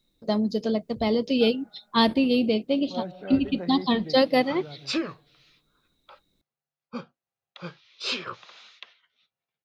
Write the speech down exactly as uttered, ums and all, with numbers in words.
होता है, मुझे तो लगता है पहले तो यही आते यही देखते हैं कि और शादी में शादी कितना दहेज की खर्चा देख के कर रहा है। भाग आते हैं।